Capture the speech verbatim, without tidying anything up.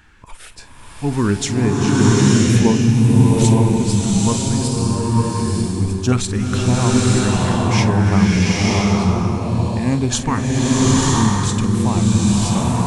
Over its ridge floated the softest, loveliest moon, with just a cloud here and there to show how it was, and a spark that took fire in the sun.